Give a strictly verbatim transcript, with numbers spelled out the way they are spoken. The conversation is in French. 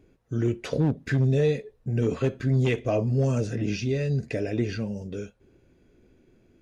Le trou punais ne répugnait pas moins à l'hygiène qu'à la légende.